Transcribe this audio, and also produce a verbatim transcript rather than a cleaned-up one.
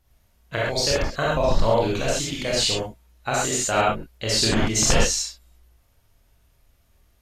Un concept important de classification assez stable est celui d'espèce.